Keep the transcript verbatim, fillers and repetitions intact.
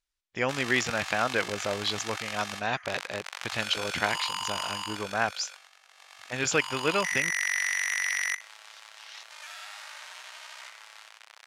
The only reason I found it was I was just looking on the map at, at potential attractions on, on Google Maps. And just like the little thing.